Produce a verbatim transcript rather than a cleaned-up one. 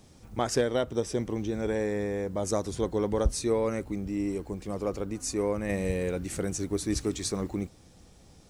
Ma se il rap da sempre un genere basato sulla collaborazione, quindi ho continuato la tradizione e la differenza di questo disco è che ci sono alcuni